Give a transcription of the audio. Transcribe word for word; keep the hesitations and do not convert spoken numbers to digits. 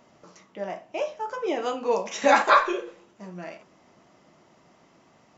they're like eh how come you haven't go I'm like